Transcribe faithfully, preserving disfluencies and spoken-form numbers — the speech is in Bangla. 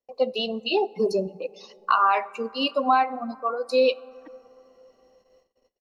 একটা ডিম দিয়ে ভেজে নিবে। আর যদি তোমার মনে করো যে